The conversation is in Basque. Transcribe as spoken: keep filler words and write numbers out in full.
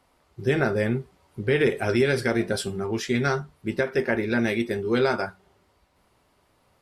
Dena den, bere adierazgarritasun nagusiena bitartekari lana egiten duela da.